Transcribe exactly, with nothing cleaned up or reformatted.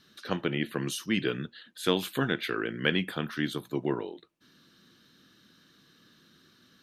company from Sweden sells furniture in many countries of the world.